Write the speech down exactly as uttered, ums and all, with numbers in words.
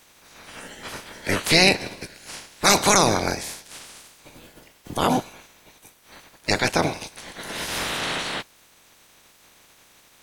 Perché? Vamos por ahora. Vamos. Y acá estamos.